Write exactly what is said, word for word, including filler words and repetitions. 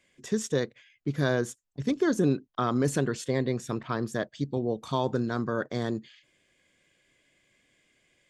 statistic because I think there's a uh, misunderstanding sometimes that people will call the number and